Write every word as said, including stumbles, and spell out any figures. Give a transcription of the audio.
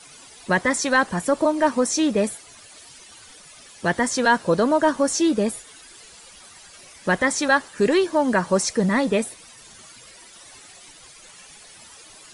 私はパソコンが欲しいです。私は子供が欲しいです。私は古い本が欲しくないです。